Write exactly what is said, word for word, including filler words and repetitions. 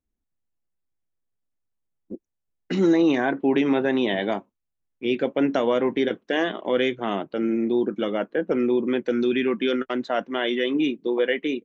नहीं यार, पूड़ी में मजा नहीं आएगा। एक अपन तवा रोटी रखते हैं, और एक हाँ तंदूर लगाते हैं। तंदूर में तंदूरी रोटी और नान साथ में आ ही जाएंगी, दो वैरायटी।